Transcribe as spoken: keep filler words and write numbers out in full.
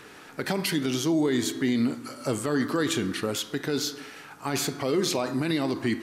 A country that has always been of very great interest because I suppose, like many other people